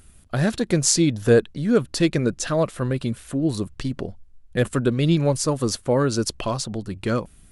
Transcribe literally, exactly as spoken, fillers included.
I have to concede that you have taken the talent for making fools of people, and for demeaning oneself as far as it's possible to go.